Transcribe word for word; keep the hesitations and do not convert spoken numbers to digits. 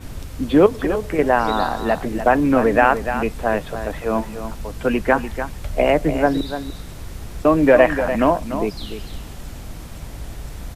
Yo creo que la, la principal novedad de esta exhortación apostólica es principalmente de orejas, ¿no? De,